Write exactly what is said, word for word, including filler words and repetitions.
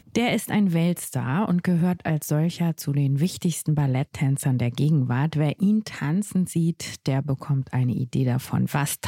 Der ist ein Weltstar und gehört als solcher zu den wichtigsten Balletttänzern der Gegenwart. Wer ihn tanzen sieht, der bekommt eine Idee davon, was